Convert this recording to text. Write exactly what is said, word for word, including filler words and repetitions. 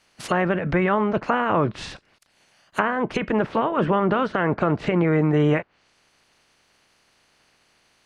flavoured Beyond the Clouds. And keeping the flow as one does and continuing the